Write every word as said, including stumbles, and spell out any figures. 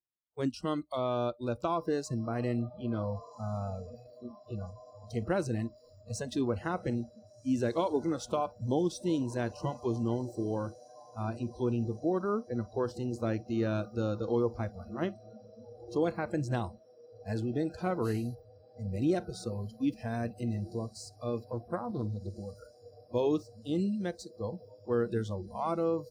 when Trump uh, left office and Biden, you know, uh, you know, became president, essentially what happened, he's like, oh, we're going to stop most things that Trump was known for, uh, including the border and, of course, things like the, uh, the the oil pipeline, right? So what happens now? As we've been covering in many episodes, we've had an influx of, of problems at the border, both in Mexico, where there's a lot of